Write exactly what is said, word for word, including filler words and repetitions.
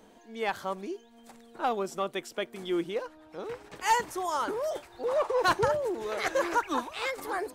Miahami? I was not expecting you here. Huh? Antoine! Antoine's